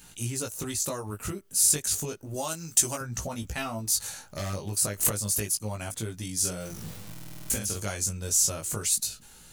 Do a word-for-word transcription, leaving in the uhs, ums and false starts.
He's a three-star recruit, six foot one, two hundred twenty pounds. Uh, looks like Fresno State's going after these uh, defensive guys in this uh, first